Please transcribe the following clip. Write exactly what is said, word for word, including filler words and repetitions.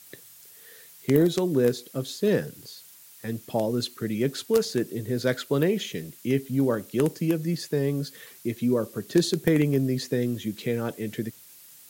Here's a list of sins, and Paul is pretty explicit in his explanation. If you are guilty of these things, if you are participating in these things, you cannot enter the